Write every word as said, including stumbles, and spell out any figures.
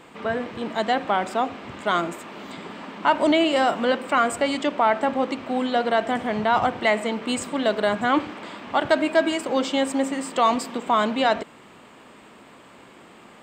In other parts of France. अब उन्हें मतलब फ्रांस का ये जो पार्ट था बहुत ही कूल लग रहा था, ठंडा और प्लेजेंट पीसफुल लग रहा था। और कभी कभी इस ओशियंस में से स्टॉर्म्स तूफ़ान भी आते